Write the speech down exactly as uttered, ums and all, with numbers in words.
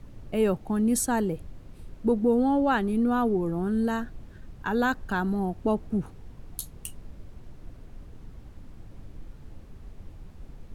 ẹyọ kan nísàlẹ̀. Gbogbo wọn wà nínú àwòrán ńlá alákàámọ́ pọ́pù.